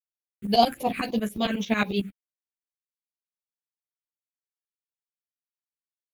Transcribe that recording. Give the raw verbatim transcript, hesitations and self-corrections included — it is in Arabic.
ده أكتر حد باسمع له شعبي.